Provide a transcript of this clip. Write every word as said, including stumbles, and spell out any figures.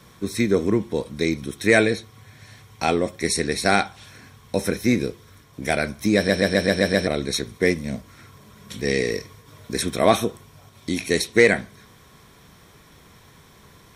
reducido grupo de industriales a los que se les ha ofrecido garantías para el desempeño de, de su trabajo y que esperan